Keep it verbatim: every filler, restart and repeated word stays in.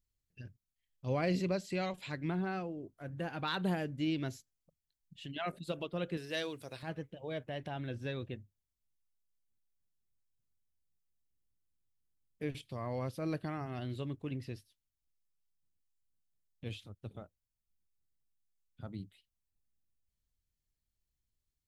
هو عايز بس يعرف حجمها وقدها ابعادها قد ايه مثلا، عشان يعرف يظبطها لك ازاي، والفتحات التهوية بتاعتها عاملة ازاي وكده. قشطة، هو هسألك انا على نظام الكولينج سيستم. قشطة اتفقنا. حبيبي.